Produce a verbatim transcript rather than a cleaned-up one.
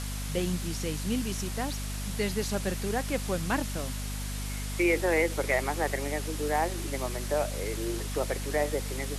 veintiséis mil visitas desde su apertura, que fue en marzo. Sí, eso es, porque además la Térmica Cultural, de momento, el, su apertura es de fines de